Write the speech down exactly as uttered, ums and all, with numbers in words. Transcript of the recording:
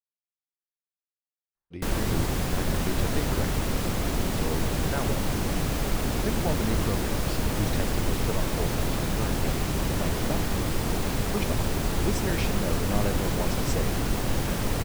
Leave feature incorrect. So now what? Click one of the new programs whose text was put on hold. Push button. Listener should know that not everyone wants to save.